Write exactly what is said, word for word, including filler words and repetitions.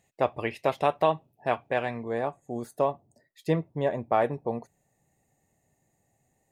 Der Berichterstatter, Herr Berenguer Fuster, stimmt mir in beiden Punkten.